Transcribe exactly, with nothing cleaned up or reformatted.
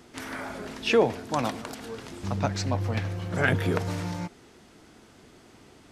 Sure, why not? I'll pack some up for you. Thank you.